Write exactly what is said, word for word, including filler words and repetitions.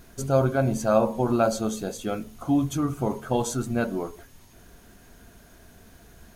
Está organizado por la asociación Culture for Causes Network.